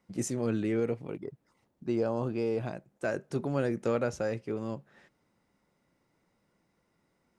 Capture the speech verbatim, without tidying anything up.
muchísimos libros porque digamos que ajá, ta- tú como lectora sabes que uno